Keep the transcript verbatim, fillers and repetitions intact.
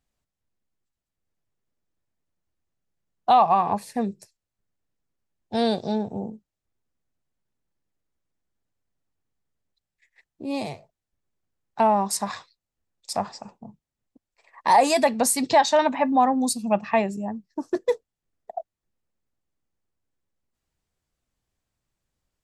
اه اه آه، فهمت. امم امم يه- اه صح، صح صح. أأيدك، بس يمكن عشان أنا بحب مروان موسى فبتحيز يعني.